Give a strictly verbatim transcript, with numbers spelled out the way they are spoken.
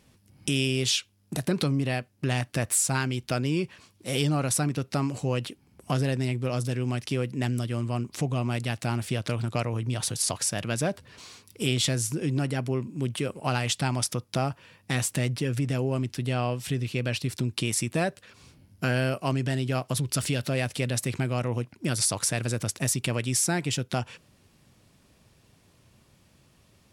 és de nem tudom, mire lehetett számítani. Én arra számítottam, hogy az eredményekből az derül majd ki, hogy nem nagyon van fogalma egyáltalán a fiataloknak arról, hogy mi az, hogy szakszervezet, és ez nagyjából úgy alá is támasztotta ezt egy videó, amit ugye a Friedrich Ebert Stiftung készített, amiben így az utca fiatalját kérdezték meg arról, hogy mi az a szakszervezet, azt eszik-e vagy isszák, és ott a